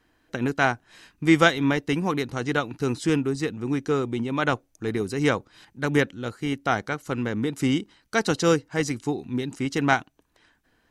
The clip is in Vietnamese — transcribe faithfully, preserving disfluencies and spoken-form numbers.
tại nước ta. Vì vậy, máy tính hoặc điện thoại di động thường xuyên đối diện với nguy cơ bị nhiễm mã độc là điều dễ hiểu, đặc biệt là khi tải các phần mềm miễn phí, các trò chơi hay dịch vụ miễn phí trên mạng.